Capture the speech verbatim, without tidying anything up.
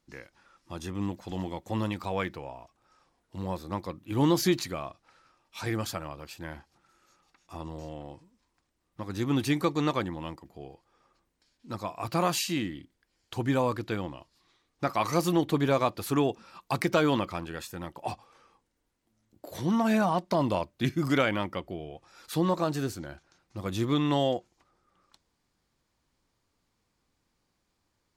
で、まあ、自分の子供がこんなに可愛いとは思わず、なんかいろんなスイッチが入りましたね、私ね。あのなんか自分の人格の中にもなんかこうなんか新しい扉を開けたような、なんか開かずの扉があって、それを開けたような感じがして、なんかあこんな部屋あったんだっていうぐらい、なんかこうそんな感じですね。なんか自分の